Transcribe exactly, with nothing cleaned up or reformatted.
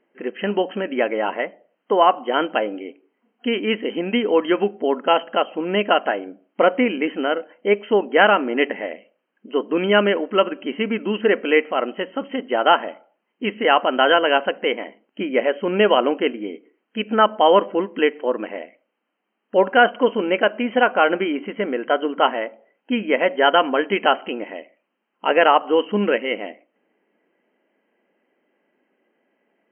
Description box में दिया गया है, तो आप जान पाएंगे कि इस हिंदी ऑडियो बुक पॉडकास्ट का सुनने का टाइम प्रति लिसनर एक सौ ग्यारह मिनट है, जो दुनिया में उपलब्ध किसी भी दूसरे प्लेटफॉर्म से सबसे ज्यादा है। इससे आप अंदाजा लगा सकते हैं कि यह सुनने वालों के लिए कितना पावरफुल प्लेटफॉर्म है। पॉडकास्ट को सुनने का तीसरा कारण भी इसी से मिलता जुलता है कि यह ज्यादा मल्टीटास्किंग है। अगर आप जो सुन रहे हैं